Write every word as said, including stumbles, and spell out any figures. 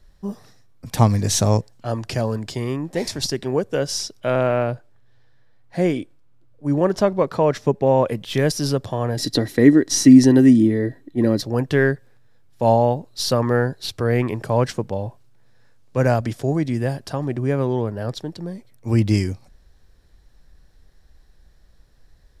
Tommy DeSalt. I'm Kellen King. Thanks for sticking with us. Uh, hey, we want to talk about college football. It just is upon us. It's our favorite season of the year. You know, it's winter, fall, summer, spring, and college football. But uh, before we do that, Tommy, do we have a little announcement to make? We do.